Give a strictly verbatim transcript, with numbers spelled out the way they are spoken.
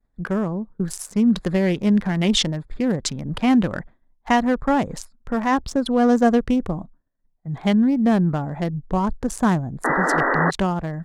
girl, who seemed the very incarnation of purity and candor, had her price, perhaps as well as other people, and Henry Dunbar had bought the silence of his victim's daughter.